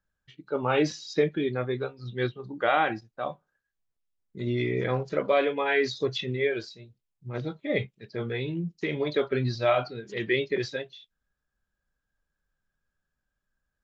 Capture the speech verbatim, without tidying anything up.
fica mais sempre navegando nos mesmos lugares e tal. E é um trabalho mais rotineiro, assim. Mas ok, eu também tem muito aprendizado, é bem interessante.